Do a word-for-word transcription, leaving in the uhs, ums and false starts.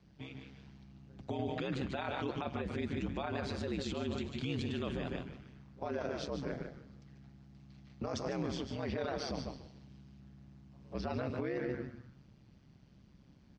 como candidato a prefeito de Vale nessas eleições de quinze de novembro? Olha, Alexandre, nós temos uma geração, os Anancoelho,